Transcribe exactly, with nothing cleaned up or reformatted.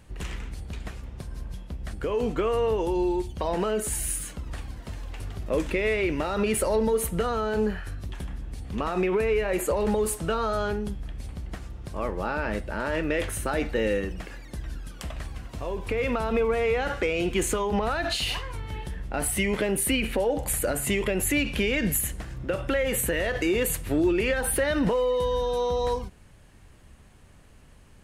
Go, go, Thomas. Okay, Mommy's almost done. Mommy Rhea is almost done. Alright, I'm excited. Okay, Mommy Rhea, thank you so much. As you can see, folks, as you can see, kids, the playset is fully assembled.